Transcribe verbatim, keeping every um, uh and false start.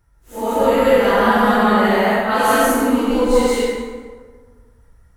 photo எடுக்க